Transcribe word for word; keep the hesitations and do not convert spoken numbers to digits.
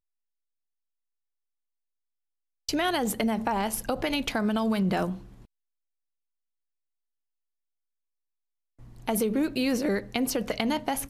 To mount as N F S, open a terminal window. As a root user, insert the N F S